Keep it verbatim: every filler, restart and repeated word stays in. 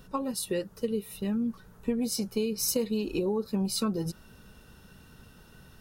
Par la suite, téléfilms, publicités, séries et autres émissions de